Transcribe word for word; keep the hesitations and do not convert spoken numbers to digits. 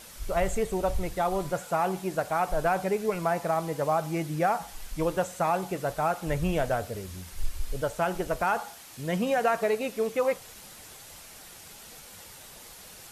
तो ऐसी सूरत में क्या वो दस साल की ज़कात अदा करेगी? उलमाए किराम ने जवाब ये दिया कि वो दस साल की ज़कात नहीं अदा करेगी। तो दस साल की ज़कात नहीं अदा करेगी क्योंकि वो एक